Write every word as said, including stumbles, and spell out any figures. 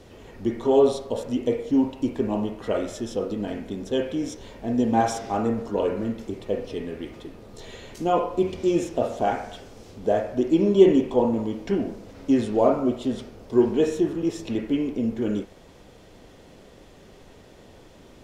because of the acute economic crisis of the nineteen thirties and the mass unemployment it had generated. Now, it is a fact that the Indian economy too is one which is progressively slipping into an